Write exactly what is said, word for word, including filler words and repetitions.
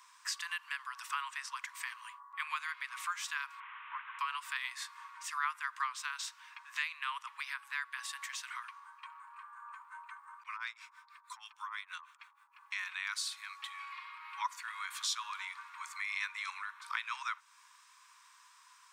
extended member of the Final Phase Electric family. And whether it be the first step or the final phase, throughout their process, they know that we have their best interests at heart. When I call Brian up and ask him to walk through a facility with me and the owner, I know that